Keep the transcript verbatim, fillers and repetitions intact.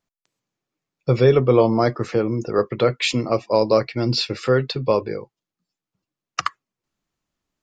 Available on microfilm, the reproduction of all documents referred to Bobbio.